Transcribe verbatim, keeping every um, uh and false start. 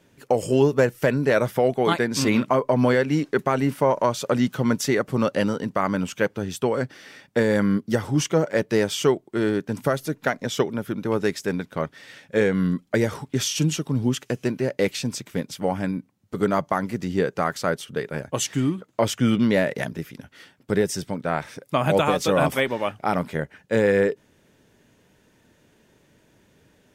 overhovedet, hvad fanden det er, der foregår Nej. i den scene. Mm. Og, og må jeg lige, bare lige for os at lige kommentere på noget andet end bare manuskript og historie. Øhm, jeg husker, at da jeg så, øh, den første gang, jeg så den her film, det var The Extended Cut. Øhm, og jeg, jeg synes, jeg kunne huske, at den der action-sekvens, hvor han begynder at banke de her Darkseid-soldater her. Og skyde? Og skyde dem, ja. Jamen, det er fint. På det her tidspunkt, der er... Nå, han, der, der, der, han dræber bare. I don't care. Øh,